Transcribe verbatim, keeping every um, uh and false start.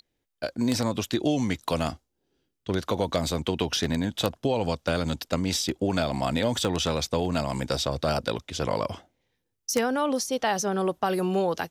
niin sanotusti ummikkona tulit koko kansan tutuksi, niin nyt sä oot puoli vuotta elänyt tätä missi-unelmaa. Niin onko se ollut sellaista unelmaa, mitä sä oot ajatellutkin sen oleva? Se on ollut sitä ja se on ollut paljon muuta.